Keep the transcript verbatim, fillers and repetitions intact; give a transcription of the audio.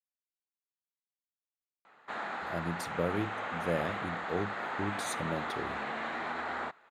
And is buried there in Oakwood Cemetery.